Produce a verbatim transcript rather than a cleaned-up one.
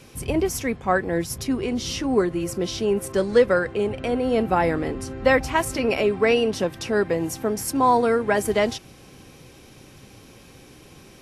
industry partners to ensure these machines deliver in any environment. They're testing a range of turbines from smaller residential